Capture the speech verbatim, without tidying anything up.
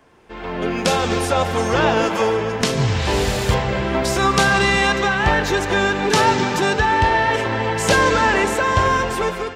And I'm itself forever. So many adventures couldn't happen today. So many songs with